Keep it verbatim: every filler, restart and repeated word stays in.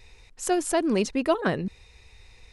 so suddenly to be gone.